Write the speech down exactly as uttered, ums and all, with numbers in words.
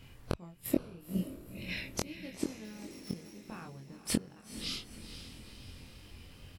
parfait 这个字呢也是法文的字啦。